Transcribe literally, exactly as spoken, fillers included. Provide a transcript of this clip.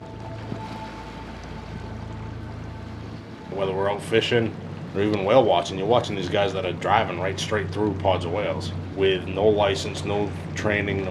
Whether we're out fishing or even whale watching, you're watching these guys that are driving right straight through pods of whales with no license, no training,